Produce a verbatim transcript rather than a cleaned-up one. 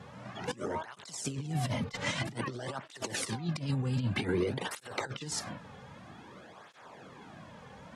You're about to see the event that led up to the three-day waiting period for the purchase